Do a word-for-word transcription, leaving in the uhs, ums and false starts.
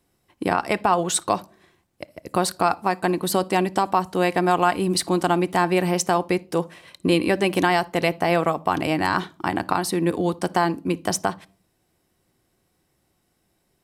ja epäusko, koska vaikka niin kuin sotia nyt tapahtuu eikä me olla ihmiskuntana mitään virheistä opittu, niin jotenkin ajattelin, että Eurooppaan ei enää ainakaan synny uutta tämän mittaista